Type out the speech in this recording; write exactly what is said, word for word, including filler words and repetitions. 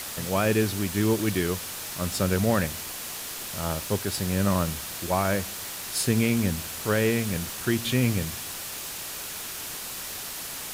and why it is we do what we do on Sunday morning, uh, focusing in on why singing and praying and preaching and